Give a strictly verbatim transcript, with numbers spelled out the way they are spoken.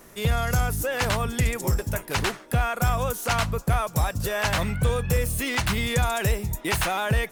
हरियाणा से हॉलीवुड तक रुका राव साहब का बाजा। हम तो देसी घियाड़े ये साढ़े